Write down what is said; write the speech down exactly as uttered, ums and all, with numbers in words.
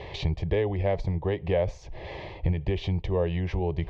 Today we have some great guests in addition to our usual